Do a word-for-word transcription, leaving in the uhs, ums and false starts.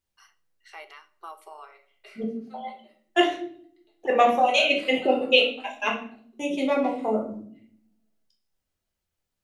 ใครนะมาฟอยแต่มังฟอยนี่เป็นคนเก่งนะคะที่คิดว่ามังฟอย